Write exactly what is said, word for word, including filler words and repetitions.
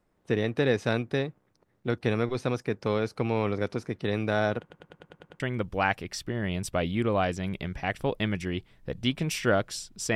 Sería interesante. Lo que no me gusta más que todo es como los gatos que quieren dar. The Black experience by utilizing impactful imagery that deconstructs